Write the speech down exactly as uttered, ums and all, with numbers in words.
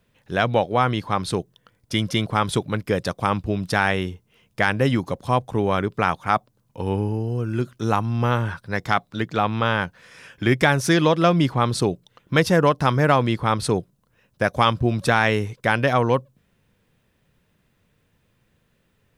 แล้วบอกว่ามีความสุขจริงๆความสุขมันเกิดจากความภูมิใจการได้อยู่กับครอบครัวหรือเปล่าครับโอ้ลึกล้ำมากนะครับลึกล้ำมากหรือการซื้อรถแล้วมีความสุขไม่ใช่รถทำให้เรามีความสุขแต่ความภูมิใจการได้เอารถ